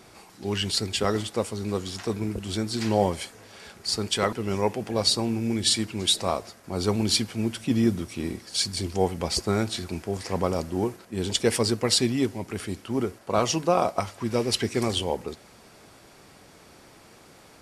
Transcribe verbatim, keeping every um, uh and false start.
Hoje em Santiago a gente está fazendo a visita número duzentos e nove. Santiago é a menor população no município, no estado, mas é um município muito querido, que se desenvolve bastante, com um povo trabalhador, e a gente quer fazer parceria com a prefeitura para ajudar a cuidar das pequenas obras.